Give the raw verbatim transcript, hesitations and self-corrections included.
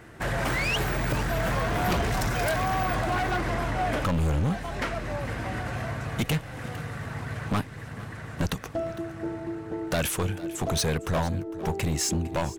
Kamu hör noe? Ikke? Nei, nettopp. Derfor fokuserer Plan på krisen bak.